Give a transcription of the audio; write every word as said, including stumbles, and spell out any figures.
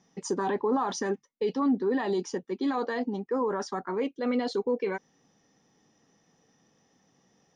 et seda regulaarselt, ei tundu üleliigsete kilode ning kõhurasvaga võitlemine sugugi väga.